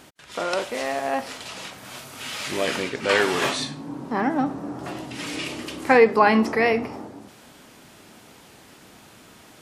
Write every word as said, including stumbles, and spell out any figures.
Focus. You might make it better worse. I don't know. Probably blinds Greg.